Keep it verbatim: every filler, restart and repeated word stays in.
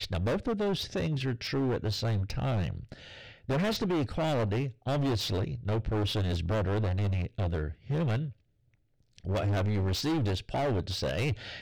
Now, both of those things are true at the same time. There has to be equality. Obviously, no person is better than any other human. What have you received, as Paul would say?